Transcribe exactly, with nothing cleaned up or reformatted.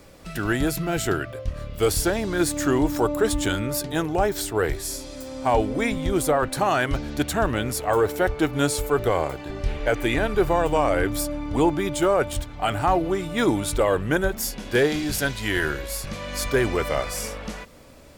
Victory is measured. The same is true for Christians in life's race. How we use our time determines our effectiveness for God. At the end of our lives, we'll be judged on how we used our minutes, days, and years. Stay with us.